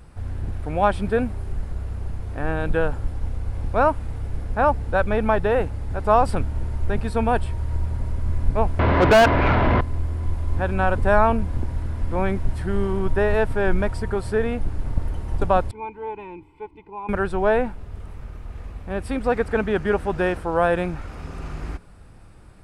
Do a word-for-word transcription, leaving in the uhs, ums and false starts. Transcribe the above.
from Washington, and uh, well, hell, that made my day. That's awesome. Thank you so much. Well, with that, heading out of town, going to D F, Mexico City. It's about two hundred fifty kilometers away, and it seems like it's going to be a beautiful day for riding.